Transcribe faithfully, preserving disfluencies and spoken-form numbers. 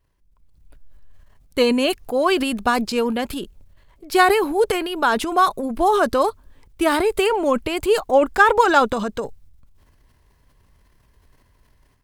તેને કોઈ રીતભાત જેવું નથી. જ્યારે હું તેની બાજુમાં ઊભો હતો ત્યારે તે મોટેથી ઓડકાર બોલાવતો હતો.